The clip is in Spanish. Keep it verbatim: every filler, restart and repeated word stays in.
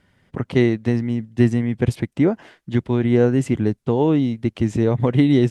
Porque desde mi, desde mi perspectiva, yo podría decirle todo y de que se va a morir y